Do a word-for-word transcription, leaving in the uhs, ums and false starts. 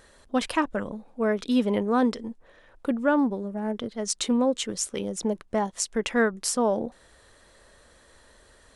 What capital, were it even in London, could rumble around it as tumultuously as Macbeth's perturbed soul?